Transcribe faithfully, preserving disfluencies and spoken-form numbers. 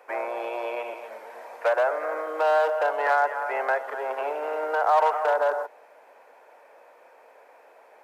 فلما سمعت بمكرهن أرسلت